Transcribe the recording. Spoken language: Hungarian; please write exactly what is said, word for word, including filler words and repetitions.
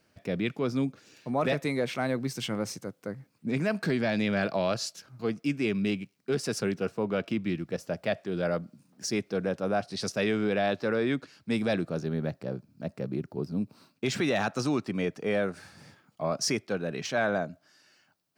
kell birkóznunk. A marketinges de... lányok biztosan veszítettek. Még nem könyvelném el azt, hogy idén még összeszorított foggal kibírjuk ezt a kettő darab széttördelt adást, és aztán jövőre eltöröljük, még velük azért még meg kell, meg kell birkóznunk. És figyelj, hát az ultimate érv a széttördelés ellen